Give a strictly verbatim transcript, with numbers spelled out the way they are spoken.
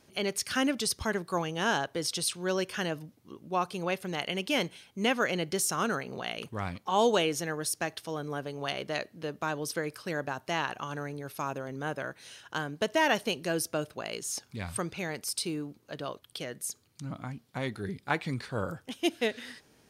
And it's kind of just part of growing up is just really kind of walking away from that. And again, never in a dishonoring way. Right. Always in a respectful and loving way. That the Bible's very clear about that, honoring your father and mother. Um, but that, I think, goes both ways, yeah. from parents to adult kids. No, I, I agree. I concur.